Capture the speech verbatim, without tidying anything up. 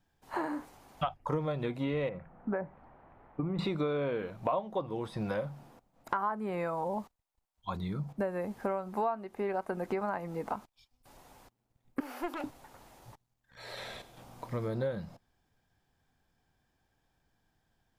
아, 그러면 여기에 네. 음식을 마음껏 먹을 수 있나요? 아니에요. 아니요? 네네. 그런 무한 리필 같은 느낌은 아닙니다. 그러면은